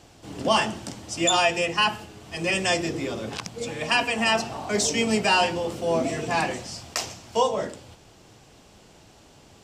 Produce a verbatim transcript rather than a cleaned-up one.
One. See how I did half, and then I did the other half. So your half and halves are extremely valuable for your patterns. Footwork.